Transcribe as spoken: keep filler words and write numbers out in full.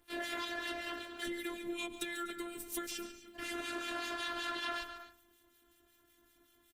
Up there to go for sure.